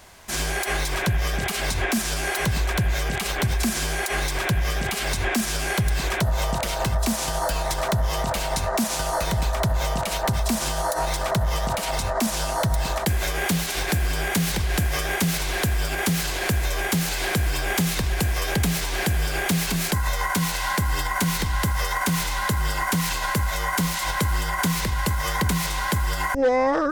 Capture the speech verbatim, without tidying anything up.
War.